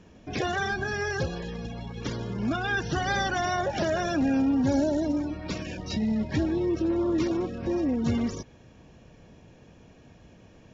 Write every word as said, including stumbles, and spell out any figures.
널 사랑하는 날 지금도